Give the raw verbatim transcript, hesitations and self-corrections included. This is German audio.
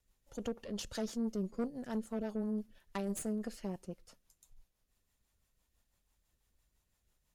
Produkt entsprechend den Kundenanforderungen einzeln gefertigt.